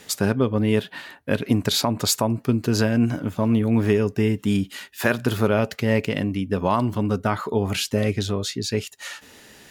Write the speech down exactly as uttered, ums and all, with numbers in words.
te hebben wanneer er interessante standpunten zijn van Jong V L D die verder vooruitkijken en die de waan van de dag overstijgen, zoals je zegt.